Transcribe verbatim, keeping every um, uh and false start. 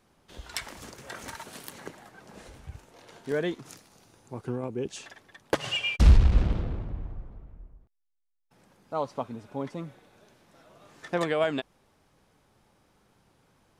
You ready? Fucking raw, bitch. That was fucking disappointing. Everyone go home now.